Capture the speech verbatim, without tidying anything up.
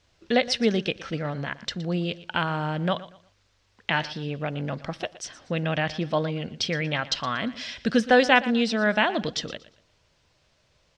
let's really get clear on that. We are not out here running nonprofits. We're not out here volunteering our time because those avenues are available to it.